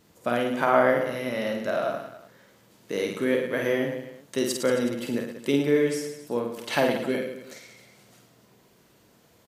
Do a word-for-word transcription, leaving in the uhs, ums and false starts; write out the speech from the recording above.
Finding power, and uh, the grip right here fits firmly between the fingers for tighter grip.